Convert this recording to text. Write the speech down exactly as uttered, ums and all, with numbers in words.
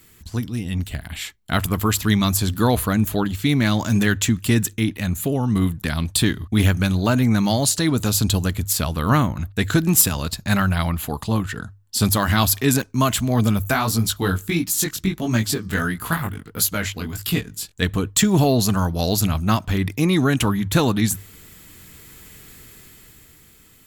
completely in cash. After the first three months, his girlfriend, forty female, and their two kids, eight and four, moved down too. We have been letting them all stay with us until they could sell their own. They couldn't sell it and are now in foreclosure. Since our house isn't much more than a thousand square feet, six people makes it very crowded, especially with kids. They put two holes in our walls and have not paid any rent or utilities.